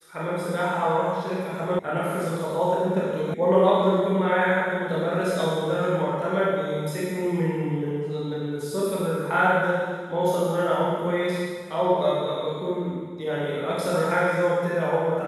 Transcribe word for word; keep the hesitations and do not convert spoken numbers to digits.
حمام سباحة أو أروح أشترك في حمام أنفّذ الخطوات اللي أنت بتقولها والّا الأفضل يكون معايا حد متمرّس أو مدرب معتمد يمسكني من من ز من الصفر لحد ما أوصل إن أنا أعوم كويس أو أبقى باكون يعني أكسر الحاجز ده وابتدي أعوم وأت